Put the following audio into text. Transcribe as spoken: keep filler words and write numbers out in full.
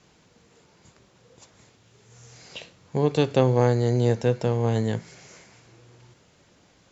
вот это ваня нет это ваня